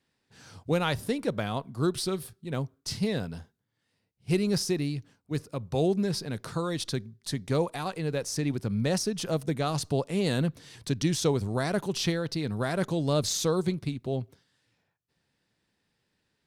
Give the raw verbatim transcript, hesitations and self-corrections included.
When I think about groups of, you know, ten hitting a city with a boldness and a courage to, to go out into that city with the message of the gospel and to do so with radical charity and radical love, serving people,